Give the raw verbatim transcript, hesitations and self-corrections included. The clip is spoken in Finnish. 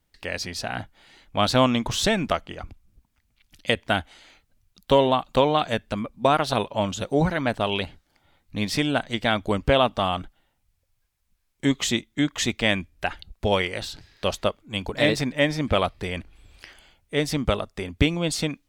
sisään, vaan se on niinku sen takia, että tolla, tolla, että Barsal on se uhrimetalli, niin sillä ikään kuin pelataan yksi, yksi kenttä pois. Tosta, niin kuin ensin, ensin, pelattiin, ensin pelattiin Penguinsin